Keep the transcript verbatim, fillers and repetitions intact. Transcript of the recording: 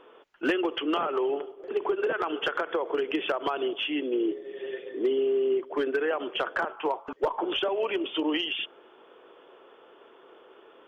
Lengo tunalo ni kuendelea na mchakato wa kurejesha amani nchini, ni kuendelea mchakato wa kumshauri msuluhishi